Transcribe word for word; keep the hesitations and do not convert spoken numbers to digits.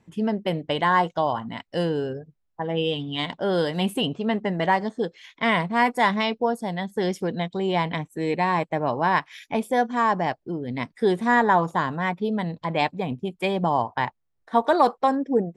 ที่มันเป็นไปได้ก่อนน่ะเอออะไรอย่างเงี้ยเออในสิ่งที่มันเป็นไปได้ก็คืออ่าถ้าจะให้พวกฉันน่ะซื้อชุดนักเรียนอ่ะซื้อได้แต่แบบว่าไอ้เสื้อผ้าแบบอื่นน่ะคือถ้าเราสามารถที่มันอะแดปอย่างที่เจ้บอกอ่ะเขาก็ลดต้นทุน